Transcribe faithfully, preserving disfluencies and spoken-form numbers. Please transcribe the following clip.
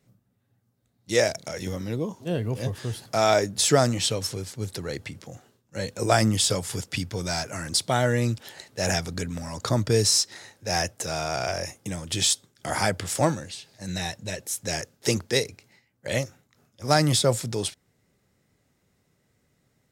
Yeah. Uh, you want me to go? Yeah, go yeah. for it first. Uh, surround yourself with, with the right people, right? Align yourself with people that are inspiring, that have a good moral compass, that, uh, you know, just are high performers and that that's that think big, right? Align yourself with those.